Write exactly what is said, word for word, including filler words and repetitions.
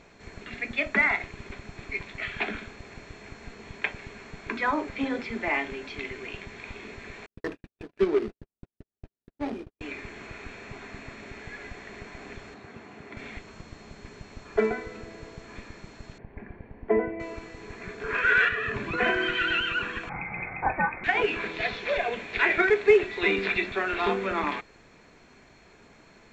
Forget that. Don't feel too badly, Louis. Hey, I swear, I, was, I heard a beat. Please, you just turn it off and on.